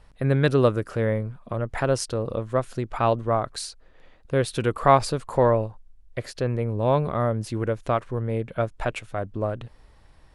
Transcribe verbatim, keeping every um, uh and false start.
In the middle of the clearing, on a pedestal of roughly piled rocks, there stood a cross of coral, extending long arms you would have thought were made of petrified blood.